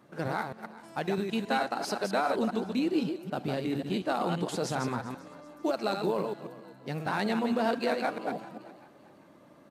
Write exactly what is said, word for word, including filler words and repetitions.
Gerak. Hadir kita tak sekedar untuk diri, tapi hadir kita untuk sesama. Buatlah gol yang tak hanya membahagiakanmu,